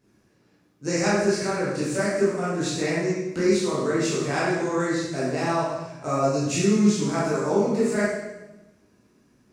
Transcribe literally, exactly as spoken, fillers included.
They have this kind of defective understanding based on racial categories, and now uh, the Jews who have their own defect